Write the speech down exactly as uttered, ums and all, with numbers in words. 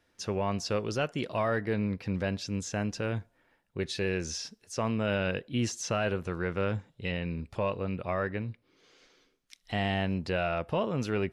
to one. So it was at the Oregon Convention Center, which is, it's on the east side of the river in Portland, Oregon. And uh, Portland's really